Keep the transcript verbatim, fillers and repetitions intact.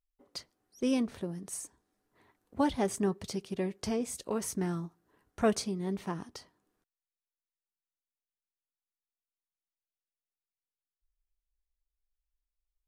The influence. What has no particular taste or smell? Protein and fat.